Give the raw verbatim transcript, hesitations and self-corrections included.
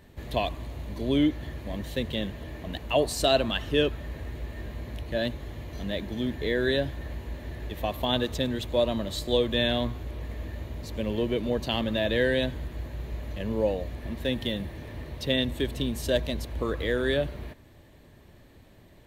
Talk glute. Well, I'm thinking on the outside of my hip, okay, on that glute area. If I find a tender spot, I'm gonna slow down, spend a little bit more time in that area, and roll. I'm thinking ten, fifteen seconds per area.